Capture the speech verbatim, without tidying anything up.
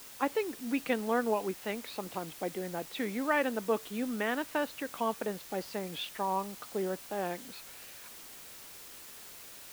I think we can learn what we think sometimes by doing that too. You write in the book, you manifest your confidence by saying strong, clear things.